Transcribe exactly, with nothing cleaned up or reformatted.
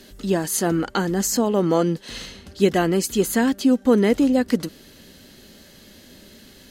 Ja sam Ana Solomon. jedanaest je sati u ponedjeljak